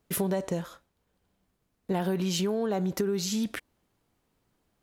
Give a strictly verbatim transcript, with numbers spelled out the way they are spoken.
fondateur. La religion, la mythologie,